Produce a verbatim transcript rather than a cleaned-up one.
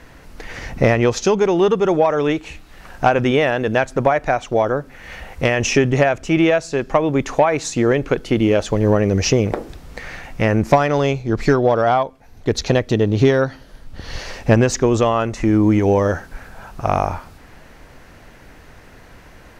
And you'll still get a little bit of water leak out of the end, and that's the bypass water, and should have T D S at probably twice your input T D S when you're running the machine. And finally, your pure water out gets connected into here, and this goes on to your uh,